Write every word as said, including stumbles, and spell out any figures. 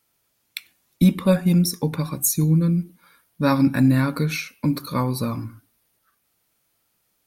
Ibrahims Operationen waren energisch und grausam.